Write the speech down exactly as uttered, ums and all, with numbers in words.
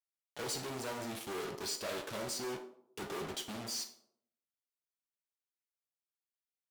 Außerdem sagen sie für The Style Council, The Go-Betweens